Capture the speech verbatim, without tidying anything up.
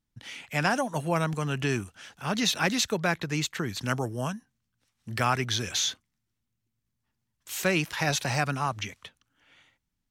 and I don't know what I'm going to do. I'll just, I just go back to these truths. Number one, God exists. Faith has to have an object.